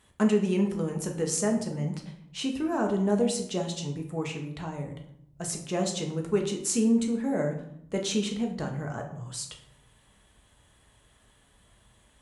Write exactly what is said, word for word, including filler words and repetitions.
Under the influence of this sentiment, she threw out another suggestion before she retired, a suggestion with which it seemed to her that she should have done her utmost.